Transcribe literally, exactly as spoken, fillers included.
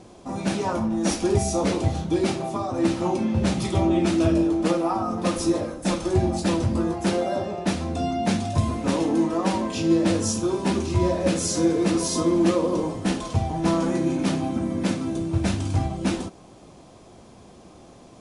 Gli anni spesso devo fare i conti con il tempo e la pazienza per scommettere. Non ho chiesto di essere solo